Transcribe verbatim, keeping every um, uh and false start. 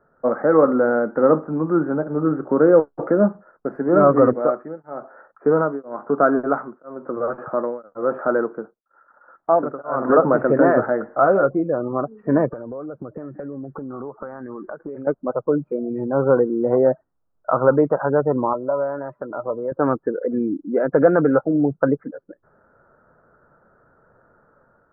اه حلوة. ال- انت جربت النودلز هناك، نودلز كورية وكده؟ بس بيقولك لا بيبقى جربتها. في منها في منها بيبقى محطوط عليه لحم، فاهم انت؟ مبقاش حرام، مبقاش حلال وكده. اه بس بس انت انا ما حضرتك ما رحتش اكلتهاش هناك. بحاجة. ايوه اكيد انا ما رحتش هناك، انا بقول لك مكان حلو ممكن نروحه يعني، والاكل هناك ما تاكلش من هناك غير اللي هي اغلبيه الحاجات المعلبه يعني، عشان اغلبيتها ما بتبقى ال... يعني تجنب اللحوم وخليك في الاسماك.